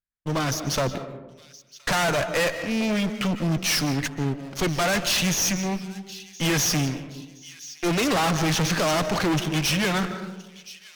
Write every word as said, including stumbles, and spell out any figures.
no máximo, sabe? Cara, é muito útil, tipo, foi baratíssimo e assim, eu nem lavo, ele só fica lá porque eu uso todo dia, né?